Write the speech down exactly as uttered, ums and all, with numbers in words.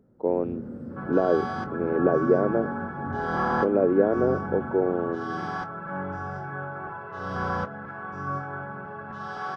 con la, eh, la Diana, con la Diana o con